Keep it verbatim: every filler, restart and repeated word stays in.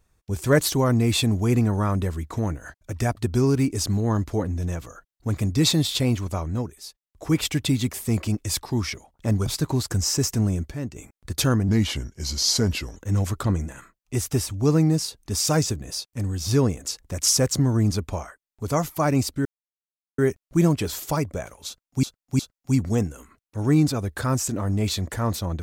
With threats to our nation waiting around every corner, adaptability is more important than ever. When conditions change without notice, quick strategic thinking is crucial, and with obstacles consistently impending, determination is essential in overcoming them. It's this willingness, decisiveness, and resilience that sets Marines apart. With our fighting spirit, we don't just fight battles, we, we, we win them. Marines are the constant our nation counts on to